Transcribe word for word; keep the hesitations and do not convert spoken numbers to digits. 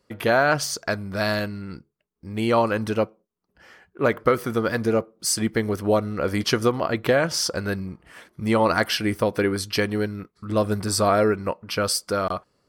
I guess, and then Neon ended up, like, both of them ended up sleeping with one of each of them, I guess, and then Neon actually thought that it was genuine love and desire and not just uh,